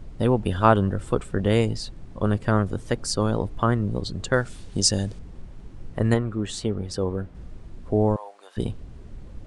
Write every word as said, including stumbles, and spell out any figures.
"They will be hot underfoot for days, on account of the thick soil of pine needles and turf," he said, and then grew serious over poor old Guffey.